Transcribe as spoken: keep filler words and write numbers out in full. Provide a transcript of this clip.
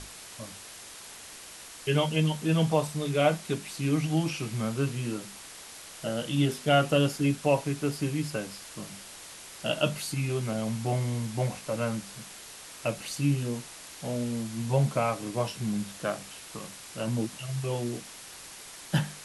Pronto. Eu não, eu não, eu não posso negar que aprecio os luxos, não é, da vida. Ah, e esse cara estar a ser hipócrita se eu dissesse. Pronto. Ah, aprecio, não é, um bom, bom restaurante, aprecio um bom carro, eu gosto muito de carros. Pronto. É o meu, é o meu-